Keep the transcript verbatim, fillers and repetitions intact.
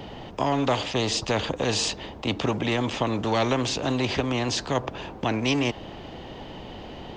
aandag vestig, is die probleem van dwelms in die gemeenskap, maar nie net